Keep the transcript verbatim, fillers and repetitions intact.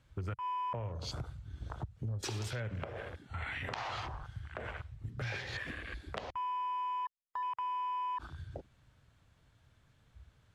Is that pause? We're gonna see what's happening. All right, here we go. We back.